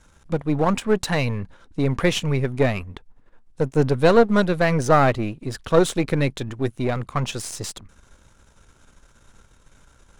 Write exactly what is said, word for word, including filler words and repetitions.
but we want to retain the impression we have gained, that the development of anxiety is closely connected with the unconscious system.